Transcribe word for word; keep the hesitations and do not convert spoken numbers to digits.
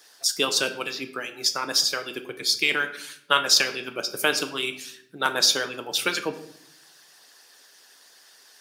skill set? What does he bring? He's not necessarily the quickest skater, not necessarily the best defensively, not necessarily the most physical